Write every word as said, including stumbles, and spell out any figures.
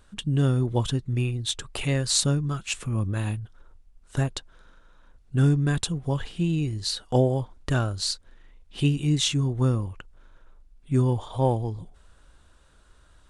know what it means to care so much for a man that, no matter what he is or does, he is your world, your whole.